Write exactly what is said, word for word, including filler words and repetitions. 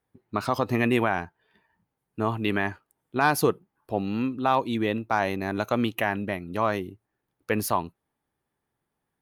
มาเข้าคอนเทนต์กันดีกว่าเนาะดีไหมล่าสุดผมเล่าอีเวนต์ไปนะแล้วก็มีการแบ่งย่อยเป็นสอง